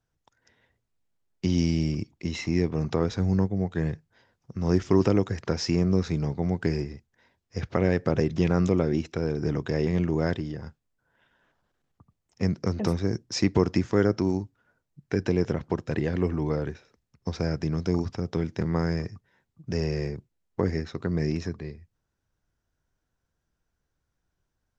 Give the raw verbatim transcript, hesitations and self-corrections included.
Y, y sí, de pronto a veces uno como que no disfruta lo que está haciendo, sino como que es para, para ir llenando la vista de, de lo que hay en el lugar y ya. En- Es- entonces, si por ti fuera, tú te teletransportarías a los lugares. O sea, a ti no te gusta todo el tema de, de pues eso que me dices de...